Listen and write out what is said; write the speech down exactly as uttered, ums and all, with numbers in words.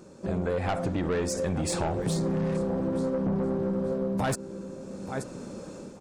and they have to be raised in these homes.